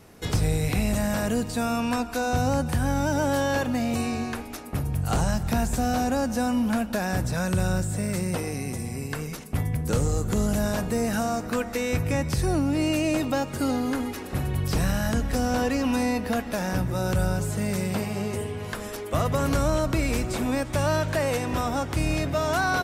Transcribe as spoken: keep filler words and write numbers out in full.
चेहरारू चमक धार नहीं आकाशर जन्मटा झलसे तो गोरा देह कुटिके छुईबाकू चाल करी मेघटा बरसे पवन बिछुए तटे महकिबा।